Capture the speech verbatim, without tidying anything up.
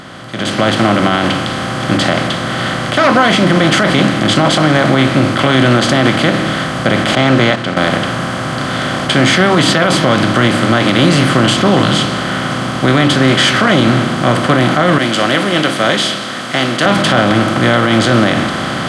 Your displacement on demand intact. Calibration can be tricky. It's not something that we include in the standard kit, but it can be activated. To ensure we satisfied the brief of making it easy for installers, we went to the extreme of putting O-rings on every interface and dovetailing the O-rings in there.